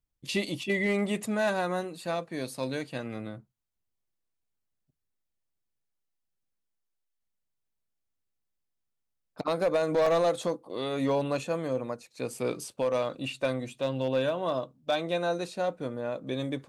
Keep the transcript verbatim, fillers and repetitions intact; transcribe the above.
İki, iki gün gitme hemen şey yapıyor, salıyor kendini. Kanka ben bu aralar çok e, yoğunlaşamıyorum açıkçası spora işten güçten dolayı ama ben genelde şey yapıyorum ya. Benim bir